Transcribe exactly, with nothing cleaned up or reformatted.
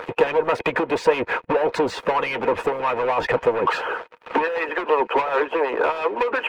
Game, it must be good to see Walters finding a bit of form over the last couple of weeks. Yeah, he's a good little player, isn't he? Um, look, it's